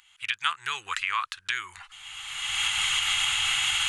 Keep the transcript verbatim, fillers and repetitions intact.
He did not know what he ought to do.